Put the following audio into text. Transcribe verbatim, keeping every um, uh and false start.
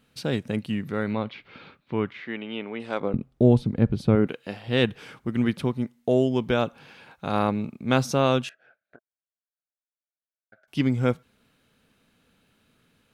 Say thank you very much for tuning in. We have an awesome episode ahead. We're going to be talking all about um, massage, giving her